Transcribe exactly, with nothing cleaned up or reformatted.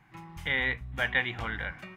a battery holder.